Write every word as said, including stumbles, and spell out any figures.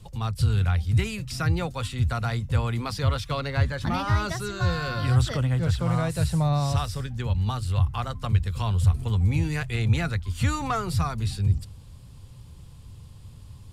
松浦秀幸さんにお越しいただいております。よろしくお願いいたします。よろしくお願いいたします。さあそれではまずは改めて川野さん、この宮、えー、宮崎ヒューマンサービスに